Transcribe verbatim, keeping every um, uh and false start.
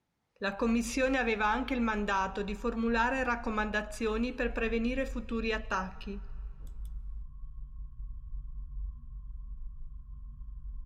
La Commissione aveva anche il mandato di formulare raccomandazioni per prevenire futuri attacchi.